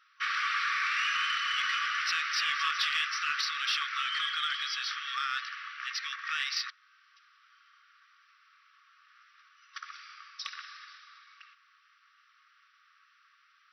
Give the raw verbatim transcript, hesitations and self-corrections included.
ten too much against that sort of shot though. Kokkinakis says from that it's got pace.